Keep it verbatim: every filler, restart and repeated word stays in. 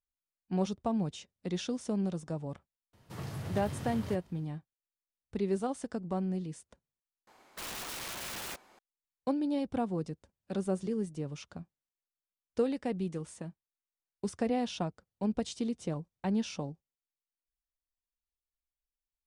Может помочь, решился он на разговор. Да отстань ты от меня. Привязался как банный лист. Он меня и проводит, разозлилась девушка. Толик обиделся. Ускоряя шаг, он почти летел, а не шел.